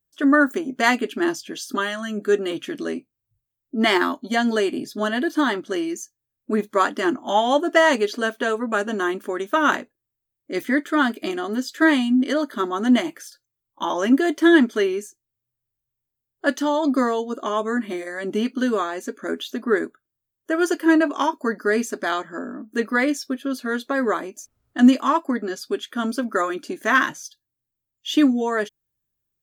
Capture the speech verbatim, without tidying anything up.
Mister Murphy, baggage master, smiling good-naturedly. "Now, young ladies, one at a time, please. We've brought down all the baggage left over by the nine forty-five. If your trunk ain't on this train, it'll come on the next. All in good time, please." A tall girl with auburn hair and deep blue eyes approached the group. There was a kind of awkward grace about her, the grace which was hers by rights, and the awkwardness which comes of growing too fast. She wore a